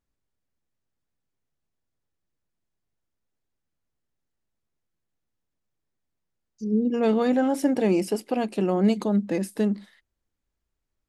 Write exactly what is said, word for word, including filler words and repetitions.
Y luego ir a las entrevistas para que lo ni contesten.